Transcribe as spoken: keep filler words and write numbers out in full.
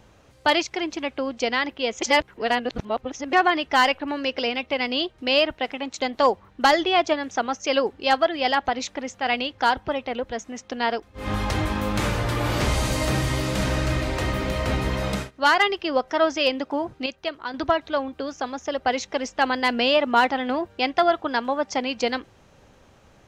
పరిష్కరించినట్టు జనానికి ఎస్సీ కార్యక్రమం మీకు లేనట్టేనని మేయర్ ప్రకటించడంతో బల్దియా జనం సమస్యలు ఎవరు ఎలా పరిష్కరిస్తారని కార్పొరేటర్లు ప్రశ్నిస్తున్నారు. వారానికి ఒక్కరోజే ఎందుకు నిత్యం అందుబాటులో ఉంటూ సమస్యలు పరిష్కరిస్తామన్న మేయర్ మాటలను ఎంతవరకు నమ్మవచ్చని జనం